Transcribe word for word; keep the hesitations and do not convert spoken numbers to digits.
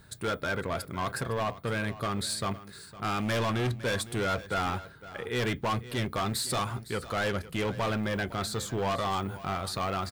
työtä erilaisten akseleraattoreiden kanssa. Meillä on yhteistyötä eri pankkien kanssa, jotka eivät kilpaile meidän kanssa suoraan. Saadaan